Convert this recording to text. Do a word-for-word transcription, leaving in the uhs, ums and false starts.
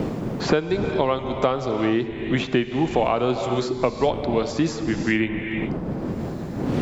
Sending orangutans away, which they do for other zoos abroad to assist with breeding.